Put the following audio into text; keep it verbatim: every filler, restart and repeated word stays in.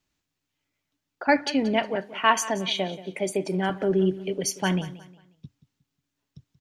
Cartoon Network passed on the show because they did not believe it was funny.